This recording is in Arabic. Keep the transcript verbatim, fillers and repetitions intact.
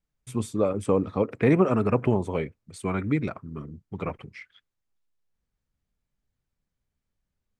بص بص لا مش هقول لك هقول- تقريبا انا جربته وانا صغير، بس وانا كبير لا ما ما جربتوش.